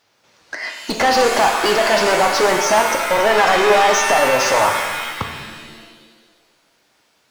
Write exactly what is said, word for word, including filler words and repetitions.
Ikasle eta irakasle batzuentzat ordenagailua ez da erosoa.